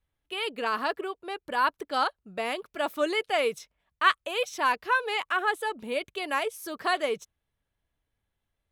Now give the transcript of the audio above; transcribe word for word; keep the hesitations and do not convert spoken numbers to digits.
के ग्राहक रूपमे प्राप्त कऽ बैंक प्रफुल्लित अछि आ एहि शाखामे अहाँसँ भेँट कयनाय सुखद अछि।